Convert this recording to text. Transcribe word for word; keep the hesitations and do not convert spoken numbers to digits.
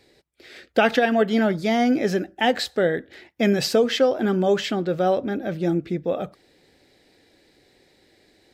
Doctor Aymordino Yang is an expert in the social and emotional development of young people.